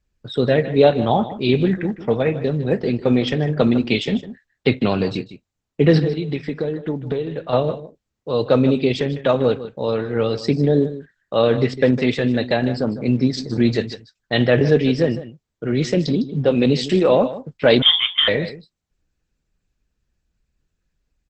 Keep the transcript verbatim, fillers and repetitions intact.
so that we are not able to provide them with information and communication technology. It is very difficult to build a, a communication tower or a signal uh, dispensation mechanism in these regions. And that is the reason recently the Ministry of Tribal Affairs